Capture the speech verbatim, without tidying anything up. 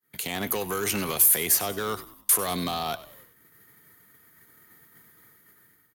mechanical version of a face hugger from uh,